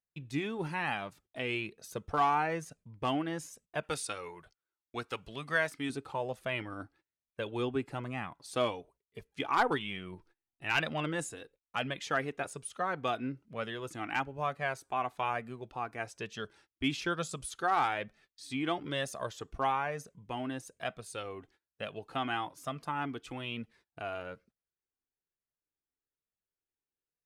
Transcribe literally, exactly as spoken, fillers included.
We do have a surprise bonus episode with the Bluegrass Music Hall of Famer that will be coming out. So if I were you and I didn't want to miss it, I'd make sure I hit that subscribe button, whether you're listening on Apple Podcasts, Spotify, Google Podcasts, Stitcher. Be sure to subscribe so you don't miss our surprise bonus episode that will come out sometime between uh,